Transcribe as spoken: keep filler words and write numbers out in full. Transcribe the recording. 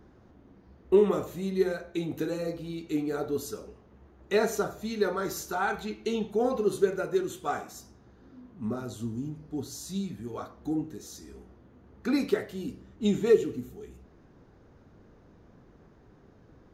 uma filha entregue em adoção. Essa filha mais tarde encontra os verdadeiros pais, mas o impossível aconteceu. Clique aqui e veja o que foi.